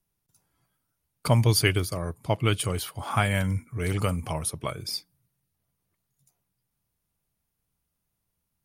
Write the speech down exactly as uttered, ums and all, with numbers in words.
Compulsators are a popular choice for high-end railgun power supplies.